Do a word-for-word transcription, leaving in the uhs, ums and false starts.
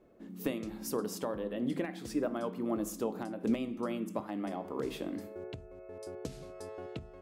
thing sort of started. And you can actually see that my O P one is still kind of the main brains behind my operation.